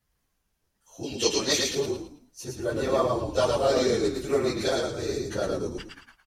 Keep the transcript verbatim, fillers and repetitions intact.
Junto con esto, se planeaba montar la radio electrónica de Cardo.